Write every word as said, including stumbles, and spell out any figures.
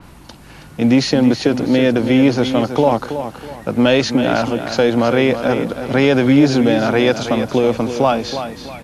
In die zin bezit het meer de wiezers van de klok. Dat meesten eigenlijk steeds maar reëerde wiezers zijn, reëerders van de kleur van het vlees.